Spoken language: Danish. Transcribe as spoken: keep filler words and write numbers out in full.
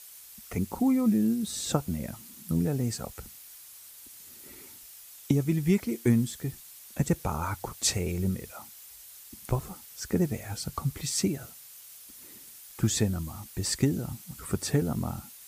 Den kunne jo lyde sådan her. Nu vil jeg læse op. Jeg ville virkelig ønske, at jeg bare kunne tale med dig. Hvorfor skal det være så kompliceret? Du sender mig beskeder, og du fortæller mig,